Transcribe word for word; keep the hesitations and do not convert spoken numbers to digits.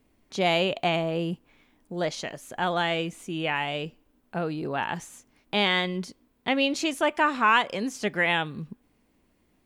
J A Licious, L I C I O U S. And I mean, she's like a hot Instagram